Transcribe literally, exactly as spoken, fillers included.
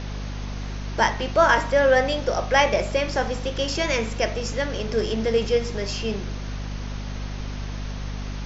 But people are still learning to apply that same sophistication and skepticism into intelligence machines.